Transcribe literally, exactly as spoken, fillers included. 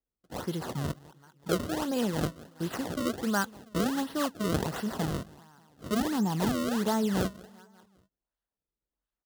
するし、別の名は、ウススルクマ、ミーナ表記を発した。次の名前の由来は、